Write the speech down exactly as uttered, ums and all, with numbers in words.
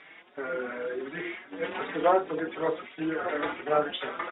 здесь это государство ведь у вас в России